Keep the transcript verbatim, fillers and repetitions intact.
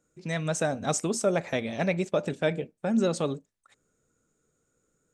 تنام مثلا. اصل بص اقول لك حاجه، انا جيت وقت الفجر فانزل اصلي.